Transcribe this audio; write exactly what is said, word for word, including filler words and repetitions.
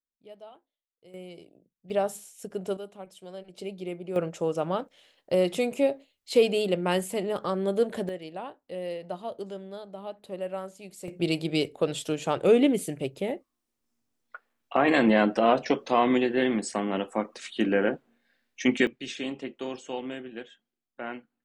Ya da e, biraz sıkıntılı tartışmaların içine girebiliyorum çoğu zaman. E, çünkü şey değilim, ben seni anladığım kadarıyla e, daha ılımlı, daha toleransı yüksek biri gibi konuştuğun şu an. Öyle misin peki? Aynen yani daha çok tahammül ederim insanlara, farklı fikirlere. Çünkü bir şeyin tek doğrusu olmayabilir. Ben